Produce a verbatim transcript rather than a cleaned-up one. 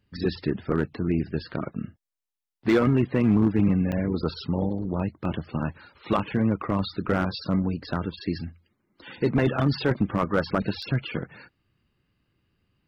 existed for it to leave this garden. The only thing moving in there was a small white butterfly fluttering across the grass some weeks out of season. It made uncertain progress like a searcher